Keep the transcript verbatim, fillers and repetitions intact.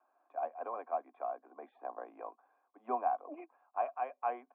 I, I don't want to call you child because it makes you sound very young, but young adult. I, I, I,